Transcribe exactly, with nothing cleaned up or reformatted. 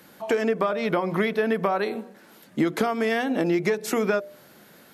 to anybody, you don't greet anybody. You come in and you get through that